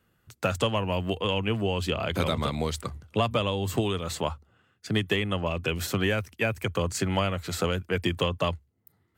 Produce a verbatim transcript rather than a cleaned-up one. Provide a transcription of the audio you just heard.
tästä on varmaan on jo vuosia aikaa. Tätä mä en muista. Lapella uusi huulirasva. Se niiden innovaatio, missä oli jät, jätkä tuota siinä mainoksessa veti tuota